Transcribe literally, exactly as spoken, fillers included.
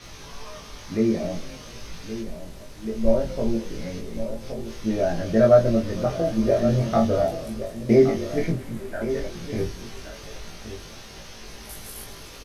ليه اه ليه اه ليه- نوع الخروف يعني نوع الخروف بيبقى عندنا بعد ما بنذبحه بيبقى منه حبة بقى، هي دي بتتلحم في في العجينة.